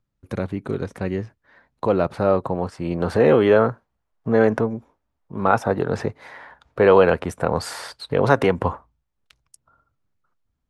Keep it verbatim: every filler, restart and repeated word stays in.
El tráfico de las calles colapsado como si, no sé, hubiera un evento masa, yo no sé. Pero bueno, aquí estamos. Llegamos a tiempo.